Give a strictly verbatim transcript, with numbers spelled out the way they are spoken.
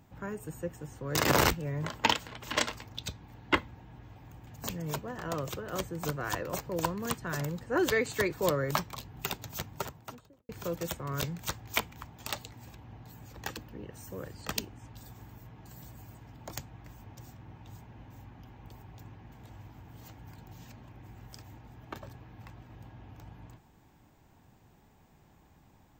Probably it's the Six of Swords down here. All right, what else? What else is the vibe? I'll pull one more time because that was very straightforward. What should we focus on? Three of Swords, jeez.